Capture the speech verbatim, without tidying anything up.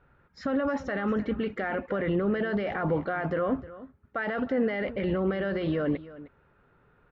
Solo bastará multiplicar por el número de Avogadro para obtener el número de iones.